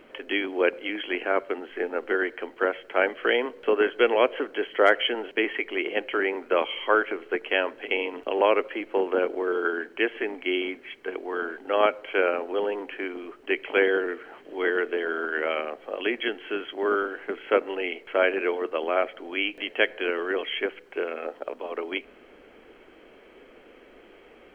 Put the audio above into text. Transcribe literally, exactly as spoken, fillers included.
to do what usually happens in a very compressed time frame. So there's been lots of distractions basically entering the heart of the campaign. A lot of people that were disengaged, that were not uh, willing to declare where their uh, allegiances were, have suddenly decided over the last week, detected a real shift uh, about a week